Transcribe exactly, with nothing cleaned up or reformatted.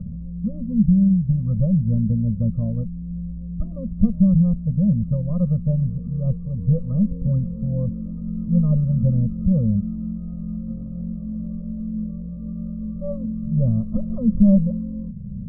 Reason being, the revenge ending, as they call it, pretty much cuts out half the game, so a lot of the things that you actually get rank points for, you're not even going to experience. So, yeah, as I said,